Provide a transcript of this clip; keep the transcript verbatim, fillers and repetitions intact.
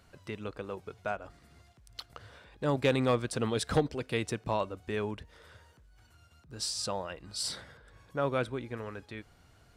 it did look a little bit better. Now getting over to the most complicated part of the build, the signs. Now guys, what you're going to want to do